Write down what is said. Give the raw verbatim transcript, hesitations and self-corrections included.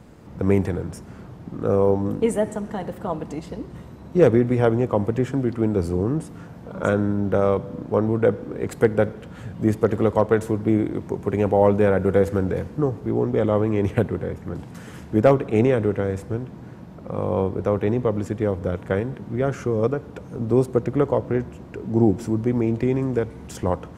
the maintenance. Um, Is that some kind of competition? Yeah, we would be having a competition between the zones, and uh, one would uh, expect that these particular corporates would be putting up all their advertisement there. No, we won't be allowing any advertisement. Without any advertisement, uh, without any publicity of that kind, we are sure that those particular corporate groups would be maintaining that slot.